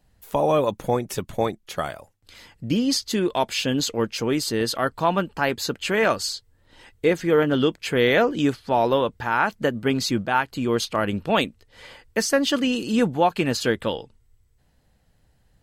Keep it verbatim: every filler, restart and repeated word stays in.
Follow a point-to-point trail. These two options or choices are common types of trails. If you're in a loop trail, you follow a path that brings you back to your starting point. Essentially, you walk in a circle.